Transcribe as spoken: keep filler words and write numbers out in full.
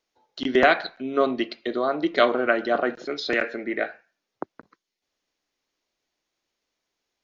Kideak nondik edo handik aurrera jarraitzen saiatzen dira.